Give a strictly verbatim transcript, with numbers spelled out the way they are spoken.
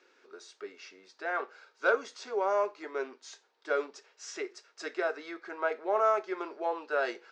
the species down. Those two arguments don't sit together. You can make one argument one day